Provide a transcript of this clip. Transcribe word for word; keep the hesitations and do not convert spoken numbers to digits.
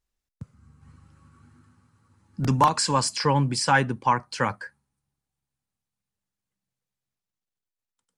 The box was thrown beside the parked truck.